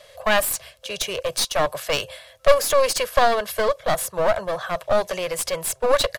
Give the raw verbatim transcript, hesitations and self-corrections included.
quest due to its geography. Those stories to follow in full, plus more, and we'll have all the latest in sport